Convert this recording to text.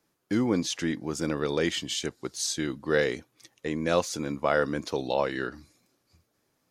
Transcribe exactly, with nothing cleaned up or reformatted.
Ewan Street was in a relationship with Sue Gray, a Nelson environmental lawyer.